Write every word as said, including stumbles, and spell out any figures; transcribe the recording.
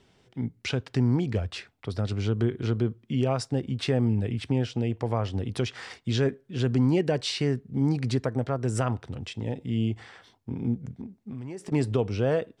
przed tym migać. To znaczy, żeby, żeby i jasne, i ciemne, i śmieszne, i poważne, i coś, i że, żeby nie dać się nigdzie tak naprawdę zamknąć, nie? I mnie z tym jest dobrze